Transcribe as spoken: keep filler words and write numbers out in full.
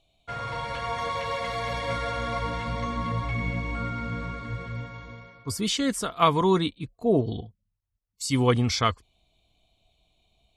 Посвящается Авроре и Коулу. Всего один шаг.